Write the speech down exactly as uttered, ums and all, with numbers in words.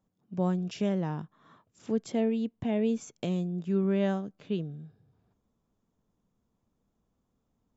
Bonjela Furtere Paris and Urea Cream